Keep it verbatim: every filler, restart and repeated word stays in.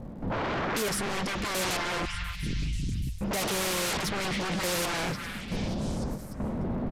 y es un momento que, ya que es muy difícil de llevar.